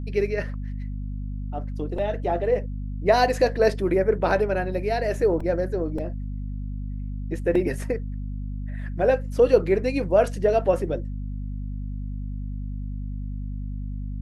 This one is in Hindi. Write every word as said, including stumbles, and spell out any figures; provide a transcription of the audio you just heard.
गिर गया। आप सोच रहे हैं यार क्या करे यार, इसका क्लच टूट गया, फिर बहाने बनाने लगे यार ऐसे हो गया वैसे हो गया, इस तरीके से। मतलब सोचो गिरने की वर्स्ट जगह पॉसिबल।